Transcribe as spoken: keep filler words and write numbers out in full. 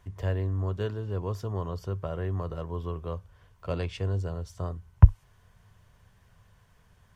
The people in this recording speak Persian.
جدیدترین مدل لباس مناسب برای مادربزرگا، کالکشن زمستان